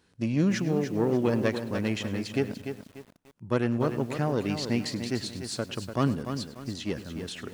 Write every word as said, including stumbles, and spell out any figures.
The usual whirlwind explanation is given, but in what locality snakes exist in such abundance is yet a mystery.